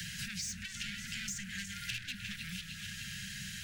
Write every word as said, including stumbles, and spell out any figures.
Her speaking person has any problem.